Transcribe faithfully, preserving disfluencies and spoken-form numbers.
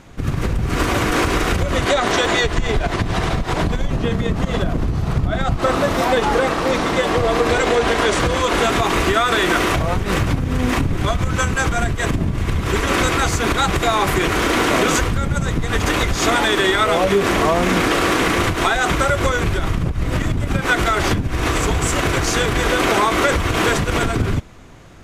Bu nikah cemiyetiyle, düğün cemiyetiyle hayatlarını birleştiren bu iki genç ömürleri boyunca mesut ve bahtiyar eyle. Ömürlerine bereket, vücutlarına sıhhat ve afiyet, rızıklarına da genişlik ihsan eyle ya Rabbi. Hayatları boyunca birbirlerine karşı sonsuz bir sevgi ve muhabbet beslemelerini